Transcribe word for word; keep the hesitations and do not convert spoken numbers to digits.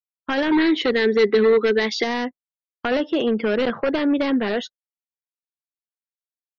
حالا من شدم ضد حقوق بشر. حالا که اینطوره خودم میرم براش